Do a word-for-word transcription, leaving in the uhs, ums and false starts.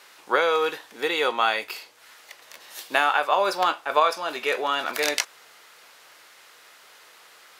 Rode video mic. Now I've always want I've always wanted to get one. I'm gonna